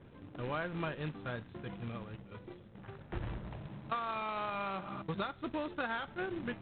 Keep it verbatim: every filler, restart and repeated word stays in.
Now why is my inside sticking out like this? Uh, was that supposed to happen?